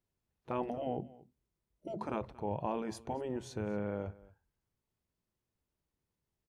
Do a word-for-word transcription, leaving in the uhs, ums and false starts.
Tamo ukratko, ali spominju se